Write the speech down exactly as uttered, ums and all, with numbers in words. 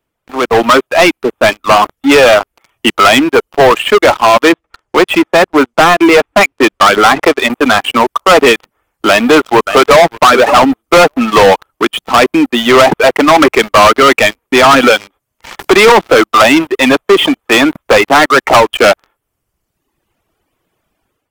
with almost eight percent last year. He blamed a poor sugar harvest, which he said was badly affected by lack of international credit. Lenders were put off by the Helms-Burton law, which tightened the U S economic embargo against the island. But he also blamed inefficiency in state agriculture,